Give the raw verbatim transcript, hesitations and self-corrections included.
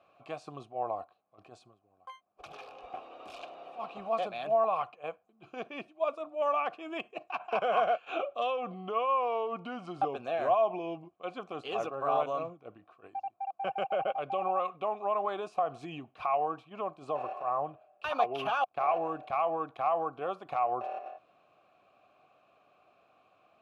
I guess him as Warlock. I'll guess him as Warlock. Fuck, he wasn't hey, Warlock. He wasn't Warlock, is he? Oh no, this is Up a problem. Imagine if there's is a problem. Right now. That'd be crazy. I don't don't run away this time, Z, you coward. You don't deserve a crown. I'm coward, a coward. Coward, coward, coward. There's the coward.